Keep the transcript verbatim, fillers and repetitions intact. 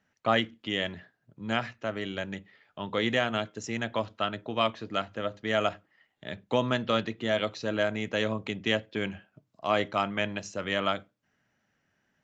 kaikkien nähtäville, niin onko ideana, että siinä kohtaa ne kuvaukset lähtevät vielä kommentointikierrokselle ja niitä johonkin tiettyyn aikaan mennessä vielä